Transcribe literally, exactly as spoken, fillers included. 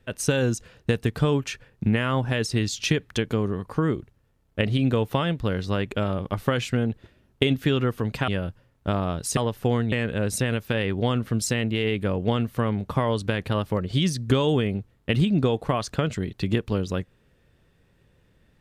that says that the coach now has his chip to go to recruit, and he can go find players like uh, a freshman infielder from California, uh, California, uh, Santa Fe, one from San Diego, one from Carlsbad, California. He's going, and he can go cross country to get players like.